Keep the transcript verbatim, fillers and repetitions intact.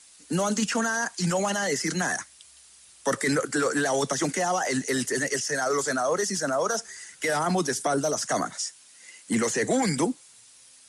no han dicho nada y no van a decir nada, porque lo, lo, la votación quedaba, el, el, el senado, los senadores y senadoras quedábamos de espalda a las cámaras. Y lo segundo